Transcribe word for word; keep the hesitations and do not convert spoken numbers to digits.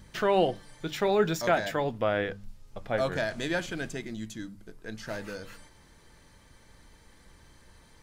Troll. The troller just got okay. trolled by a Piper. Okay, maybe I shouldn't have taken YouTube and tried to